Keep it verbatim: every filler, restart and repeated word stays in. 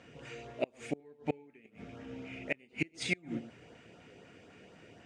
of foreboding, and it hits you